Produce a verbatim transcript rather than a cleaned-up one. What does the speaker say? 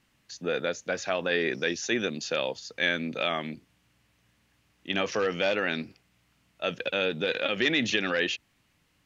that that's that's how they they see themselves. And um, you know, for a veteran of uh, the, of any generation,